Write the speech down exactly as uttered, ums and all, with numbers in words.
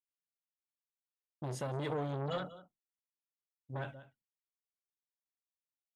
Mesela bir oyunda ben